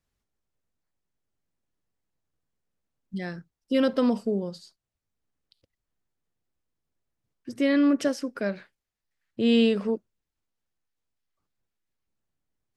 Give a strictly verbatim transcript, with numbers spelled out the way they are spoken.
Ya. Yo no tomo jugos. Pues tienen mucho azúcar. Y ju-